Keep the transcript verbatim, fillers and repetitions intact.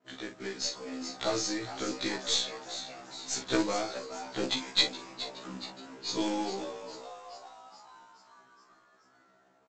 to take place on Thursday, twentieth September twenty eighteen. So